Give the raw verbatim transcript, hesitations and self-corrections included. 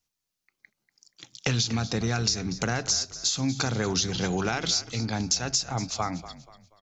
Els materials emprats són carreus irregulars enganxats amb fang.